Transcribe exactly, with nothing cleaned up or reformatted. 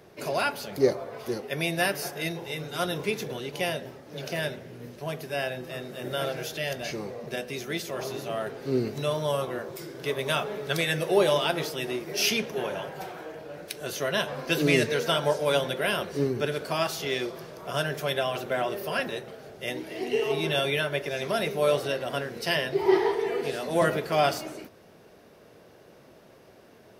collapsing. Yeah, yeah. I mean, that's in, in unimpeachable. You can't you can't point to that and, and, and not understand that sure. that these resources are mm. no longer giving up. I mean, in the oil, obviously, the cheap oil has run out. Doesn't mm. mean that there's not more oil in the ground. Mm. But if it costs you one hundred twenty dollars a barrel to find it, and you know you're not making any money if oil's at one hundred ten, you know, or if it costs